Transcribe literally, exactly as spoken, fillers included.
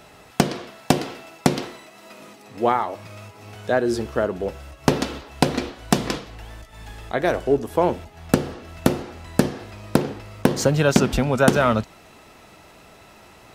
Wow, that is incredible. I gotta hold the phone. 神奇的是，屏幕在这样的